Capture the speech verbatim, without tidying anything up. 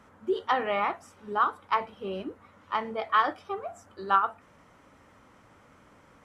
The Arabs laughed at him, and the alchemist laughed.